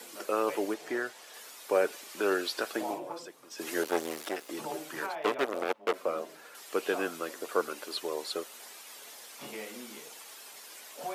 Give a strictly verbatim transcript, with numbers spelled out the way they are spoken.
of a wheat beer, but there's definitely more rusticness in here than you get in wheat beers. Both in the malt profile, but then in like the ferment as well. So.